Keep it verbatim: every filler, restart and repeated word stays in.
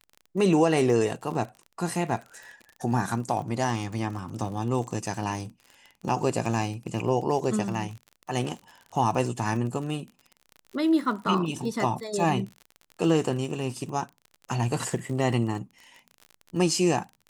ไม่รู้อะไรเลยอ่ะก็แบบก็แค่แบบผมหาคำตอบไม่ได้ไงพยายามหาคำตอบว่าโลกเกิดจากอะไรเราเกิดจากอะไรเกิดจากโลกโลกเกิดอืจากอะไรมอะไรเงี้ยพอหาไปสุดท้ายมันก็ไม่ไม่มีคำตไม่อบที่มีคำตชัดเจอบใช่นก็เลยตอนนี้ก็เลยคิดว่าอะไรก็เกิดขึ้นได้ดังนั้นไม่เชื่อ